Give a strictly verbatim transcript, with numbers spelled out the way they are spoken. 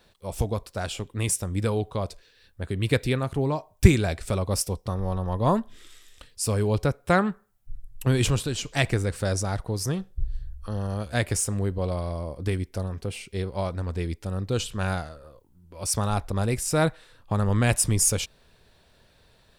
a fogadtatások, néztem videókat, meg hogy miket írnak róla, tényleg felakasztottam volna magam, szóval jól tettem, és most is elkezdek felzárkozni, elkezdtem újból a David Tennantos, a, nem a David Tennantos, mert azt már láttam elégszer, hanem a Matt Smith-es